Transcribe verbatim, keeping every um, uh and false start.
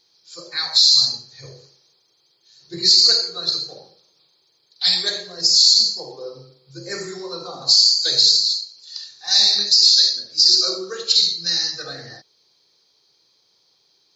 for outside help. Because he recognised the problem. And he recognised the same problem that every one of us faces. And he makes this statement. He says, "O wretched man that I am."